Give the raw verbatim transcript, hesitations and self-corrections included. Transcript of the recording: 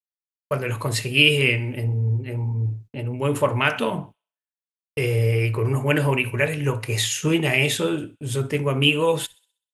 Cuando los conseguís en en en en un buen formato, eh, y con unos buenos auriculares, lo que suena eso, yo tengo amigos